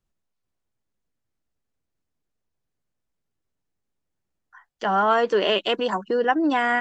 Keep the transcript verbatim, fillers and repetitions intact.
Trời ơi, tụi em, em đi học vui lắm nha.